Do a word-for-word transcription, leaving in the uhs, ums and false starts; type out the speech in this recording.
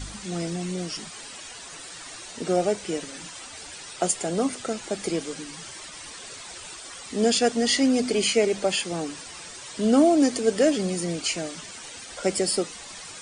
моему мужу. Глава первая. Остановка по требованию. Наши отношения трещали по швам, но он этого даже не замечал, хотя,